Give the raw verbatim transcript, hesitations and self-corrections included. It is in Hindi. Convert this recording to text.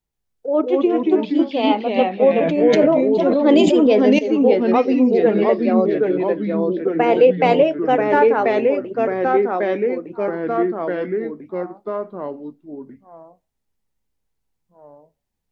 ओटीटी तो ठीक है, मतलब ओटीटी चलो चलो हनी सिंह है जैसे वो अब यूज करने लग गया ओटीटी। पहले पहले करता था वो पहले थोड़ी। करता था पहले करता था पहले करता था वो थोड़ी। हाँ हाँ।